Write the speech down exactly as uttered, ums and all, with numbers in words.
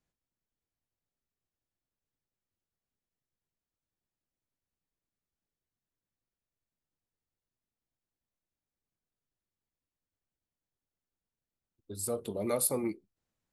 بالظبط. وبعدين اصلا